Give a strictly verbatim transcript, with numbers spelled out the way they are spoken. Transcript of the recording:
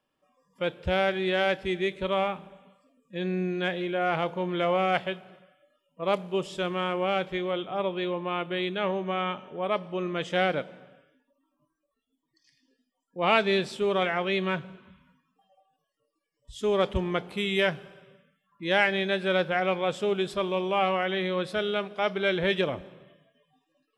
فالتاليات ذكرا إن إلهكم لواحد رب السماوات والأرض وما بينهما ورب المشارق. وهذه السورة العظيمة سورة مكية، يعني نزلت على الرسول صلى الله عليه وسلم قبل الهجرة،